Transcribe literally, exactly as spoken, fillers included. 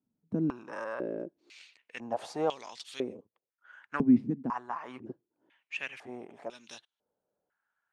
ال النفسية والعاطفية، إن هو بيشِد على اللعيبة، مش عارف إيه الكلام ده.